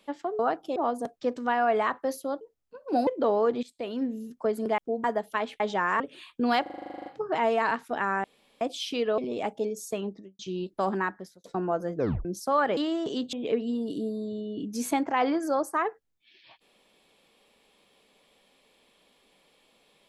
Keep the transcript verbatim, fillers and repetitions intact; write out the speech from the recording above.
a família aquelosa, porque tu vai olhar a pessoa um monte de dores, tem coisa engasgada, faz pajar, não é aí a, a, a tirou ele, aquele centro de tornar pessoas famosas da emissora e, e, e, e descentralizou, sabe?